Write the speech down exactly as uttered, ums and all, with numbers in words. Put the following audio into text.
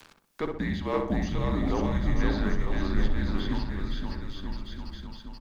Cap d'ells va aconseguir el lloc més enllà de les